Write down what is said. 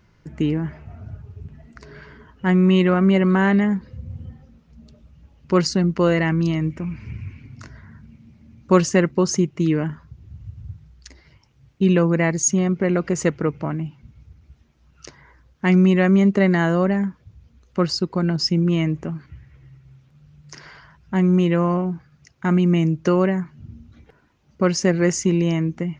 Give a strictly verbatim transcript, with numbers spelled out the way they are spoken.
Admiro a mi hermana por su empoderamiento, por ser positiva y lograr siempre lo que se propone. Admiro a mi entrenadora por su conocimiento. Admiro a mi mentora por ser resiliente